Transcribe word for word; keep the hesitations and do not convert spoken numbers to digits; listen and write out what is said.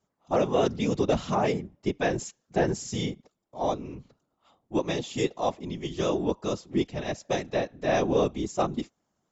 However, due to the high dependency on workmanship of individual workers, we can expect that there will be some